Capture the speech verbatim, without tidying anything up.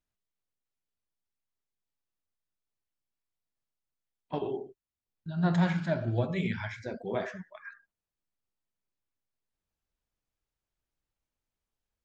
哦，那那他是在国内还是在国外生活呀？